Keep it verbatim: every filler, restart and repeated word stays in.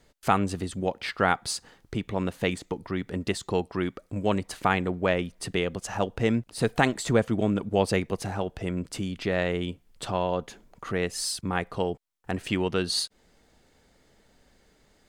fans of his watch straps, people on the Facebook group and Discord group, and wanted to find a way to be able to help him. So thanks to everyone that was able to help him, T J, Todd, Chris, Michael, and a few others.